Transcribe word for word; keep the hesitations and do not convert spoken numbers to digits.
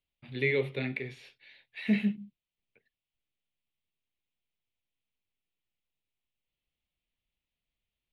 League of Tanques.